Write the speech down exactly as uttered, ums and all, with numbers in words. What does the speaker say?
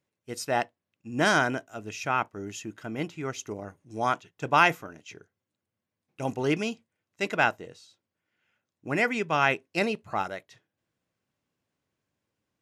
It's that none of the shoppers who come into your store want to buy furniture. Don't believe me? Think about this. Whenever you buy any product,